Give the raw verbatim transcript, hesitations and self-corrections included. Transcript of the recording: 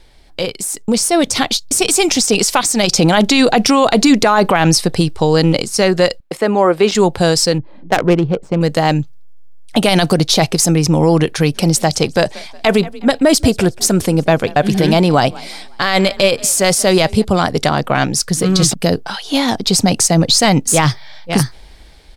It's we're so attached. It's, it's interesting. It's fascinating, and I do I draw I do diagrams for people, and so that if they're more a visual person, that really hits in with them. Again, I've got to check if somebody's more auditory, kinesthetic, but every m- most people are something of every everything mm-hmm. anyway. And it's uh, so yeah, people like the diagrams because it mm. just go, oh yeah, it just makes so much sense. Yeah, yeah.